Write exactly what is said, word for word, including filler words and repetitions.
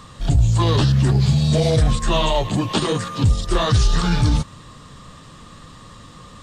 Professor, all sky protector, sky streeters.